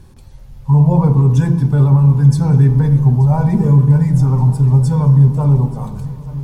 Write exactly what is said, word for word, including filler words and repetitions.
Promuove progetti per la manutenzione dei beni comunali e organizza la conservazione ambientale locale.